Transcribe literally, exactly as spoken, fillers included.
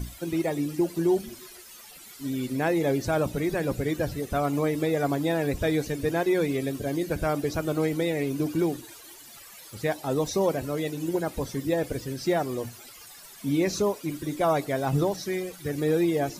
de ir al Hindú Club y nadie le avisaba a los periodistas, y los periodistas estaban nueve y media de la mañana en el Estadio Centenario y el entrenamiento estaba empezando a nueve y media en el Hindú Club. O sea, a dos horas, no había ninguna posibilidad de presenciarlo. Y eso implicaba que a las doce del mediodía,